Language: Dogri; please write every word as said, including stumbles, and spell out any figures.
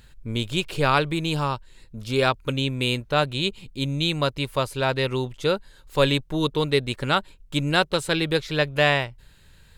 मिगी ख्याल बी निं हा जे अपनी मेह्‌नता गी इन्नी मती फसला दे रूपै च फलीभूत होंदे दिक्खना किन्ना तसल्लीबख्श लगदा ऐ।